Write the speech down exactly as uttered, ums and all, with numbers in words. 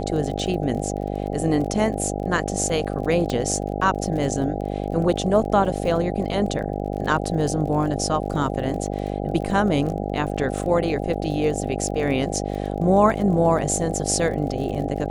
to his achievements is an intense, not to say courageous, optimism in which no thought of failure can enter, an optimism born of self-confidence and becoming, after forty or fifty years of experience, more and more a sense of certainty in the